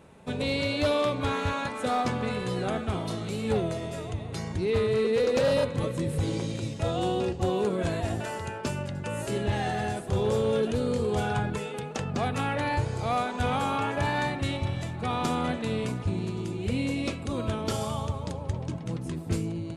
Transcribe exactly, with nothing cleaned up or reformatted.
ni yóò máa tọ́ mi lọ́nà yìí o. Mo ti fi gbogbo rẹ̀ sílẹ̀ f'Olúwa mi. Ọ̀nà rẹ̀ ọ̀nà rẹ̀ nìkan ni kì í kùnà. Mo ti fi